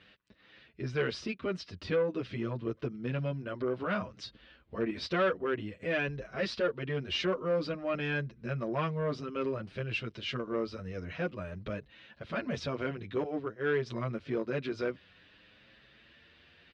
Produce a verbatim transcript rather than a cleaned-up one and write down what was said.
Is there a sequence to till the field with the minimum number of rounds? Where do you start? Where do you end? I start by doing the short rows on one end, then the long rows in the middle, and finish with the short rows on the other headland. But I find myself having to go over areas along the field edges I've